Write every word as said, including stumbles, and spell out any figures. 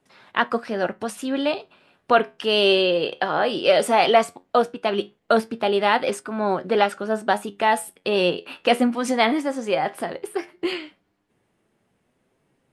acogedor posible porque, ay, o sea, la hospitali- hospitalidad es como de las cosas básicas eh, que hacen funcionar en esta sociedad, ¿sabes?